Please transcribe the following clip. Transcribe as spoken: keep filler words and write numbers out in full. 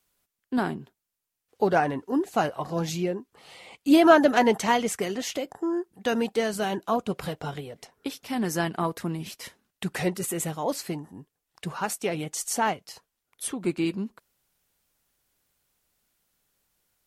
Nein. Oder einen Unfall arrangieren? Jemandem einen Teil des Geldes stecken, damit er sein Auto präpariert? Ich kenne sein Auto nicht. Du könntest es herausfinden. Du hast ja jetzt Zeit. Zugegeben.